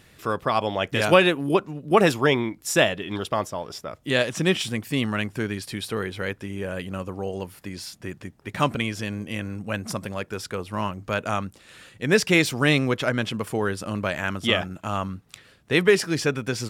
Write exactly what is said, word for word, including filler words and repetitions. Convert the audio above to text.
for a problem like this. Yeah. What what what has Ring said in response to all this stuff? Yeah, it's an interesting theme running through these two stories, right? The uh, you know the role of these the, the, the companies in in when something like this goes wrong. But um, in this case, Ring, which I mentioned before, is owned by Amazon. Yeah. Um, they've basically said that this is